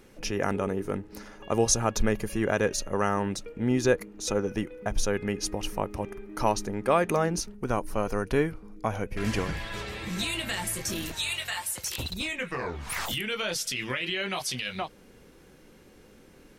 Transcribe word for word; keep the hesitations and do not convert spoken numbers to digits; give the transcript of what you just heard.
and uneven. I've also had to make a few edits around music so that the episode meets Spotify podcasting guidelines. Without further ado, I hope you enjoy. University, University, Univer, University Radio Nottingham. Not-